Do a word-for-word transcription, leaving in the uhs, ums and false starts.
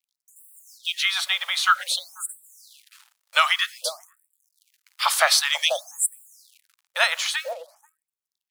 Did Jesus need to be circumcised? No, he didn't. How fascinating. Isn't that interesting?